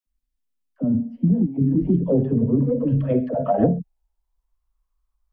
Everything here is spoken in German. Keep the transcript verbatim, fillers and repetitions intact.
Das Tier legte sich auf den Rücken und streckte alle